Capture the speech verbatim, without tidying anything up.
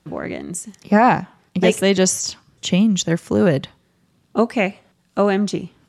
organs. Yeah. I guess like, they just change. They're fluid. Okay. O M G.